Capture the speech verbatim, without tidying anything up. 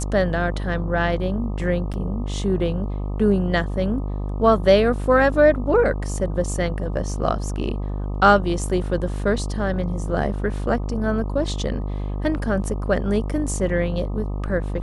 spend our time riding, drinking, shooting, doing nothing, while they are forever at work, said Vasenka Veslovsky, obviously for the first time in his life reflecting on the question, and consequently considering it with perfect